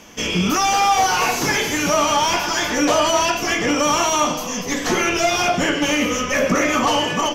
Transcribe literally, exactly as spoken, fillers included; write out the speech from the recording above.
Lord, I thank you, Lord, I thank you, Lord, I thank you, Lord. It could not be me. They bring him home.